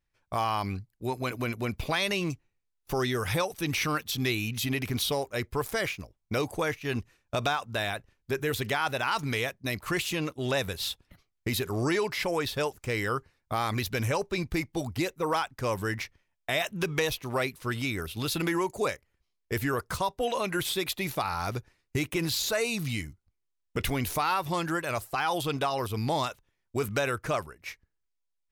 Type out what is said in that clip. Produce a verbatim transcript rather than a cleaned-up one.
Um, when, when, when planning for your health insurance needs, you need to consult a professional. No question about that. That there's a guy that I've met named Christian Levis. He's at Real Choice Healthcare. Um, he's been helping people get the right coverage at the best rate for years. Listen to me real quick. If you're a couple under sixty-five, he can save you between five hundred dollars and one thousand dollars a month with better coverage.